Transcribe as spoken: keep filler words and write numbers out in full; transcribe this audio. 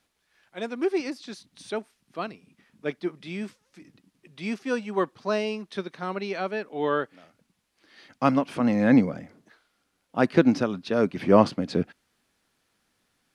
I know the movie is just so funny. Like, do do you do you feel you were playing to the comedy of it, or? No. I'm not funny in any way. I couldn't tell a joke if you asked me to.